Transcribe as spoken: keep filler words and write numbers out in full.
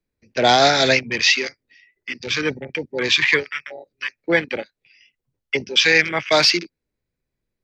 entrada a la inversión. Entonces, de pronto, por eso es que uno no, no encuentra. Entonces, es más fácil